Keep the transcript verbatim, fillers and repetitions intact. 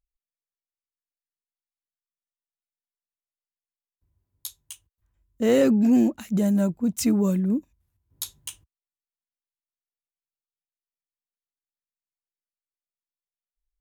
Eégún Àjànàkú ti wọ̀lú.